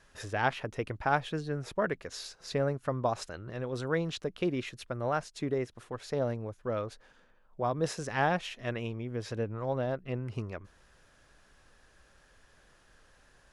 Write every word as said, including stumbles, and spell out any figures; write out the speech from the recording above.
Zasch had taken passage in the Spartacus, sailing from Boston, and it was arranged that Katie should spend the last two days before sailing with Rose, while Missus Ashe and Amy visited an old aunt in Hingham.